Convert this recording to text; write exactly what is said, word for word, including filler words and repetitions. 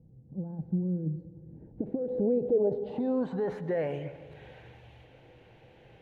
Last words. The first week it was choose this day.